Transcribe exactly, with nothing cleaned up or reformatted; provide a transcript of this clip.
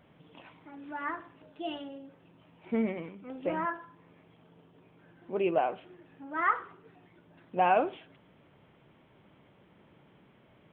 I love games. I love... What do you love? Love. Love?